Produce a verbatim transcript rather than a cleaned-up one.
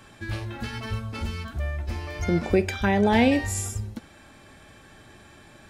Some quick highlights.